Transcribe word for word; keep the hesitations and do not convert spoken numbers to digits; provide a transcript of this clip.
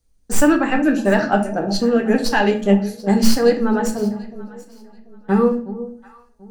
بس انا بحب الفراخ اكتر عشان ما اكذبش عليك يعني. يعني الشاورما مثلا. اه.